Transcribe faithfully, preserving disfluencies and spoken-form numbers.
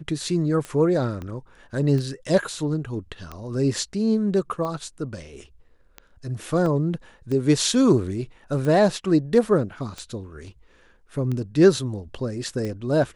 to Signor Floriano and his excellent hotel, they steamed across the bay, and found the Vesuvi a vastly different hostelry from the dismal place they had left